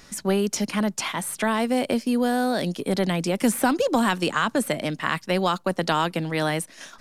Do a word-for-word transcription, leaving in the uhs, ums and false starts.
this way to kind of test drive it, if you will, and get an idea. Because some people have the opposite impact. They walk with a dog and realize,